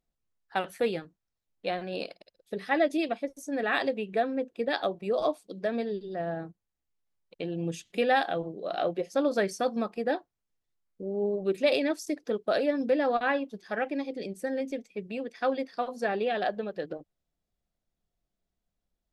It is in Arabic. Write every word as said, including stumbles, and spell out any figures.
حرفيا. يعني في الحالة دي بحس ان العقل بيتجمد كده او بيقف قدام ال- المشكلة، او او بيحصله زي صدمة كده، وبتلاقي نفسك تلقائيا بلا وعي بتتحركي ناحية الانسان اللي انت بتحبيه وبتحاولي تحافظي عليه على قد ما تقدري.